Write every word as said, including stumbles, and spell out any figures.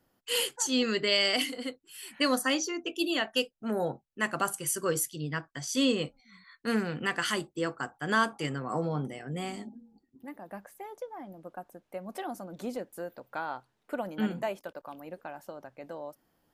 チームで。でも最終的には結構もうなんかバスケすごい好きになったし、うん、なんか入ってよかったなっていうのは思うんだよね。なんか学生時代の部活ってもちろんその技術とかプロになりたうん、い人とかもいるからそうだけど、